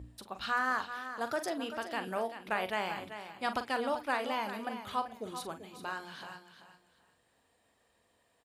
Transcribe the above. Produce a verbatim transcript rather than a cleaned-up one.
สุขภาพแล้วก็จะมีประกันโรคร้ายแรงอย่างประกันโรคร้ายแรงนี่มันครอบคลุมส่วนไหนบ้างอะคะ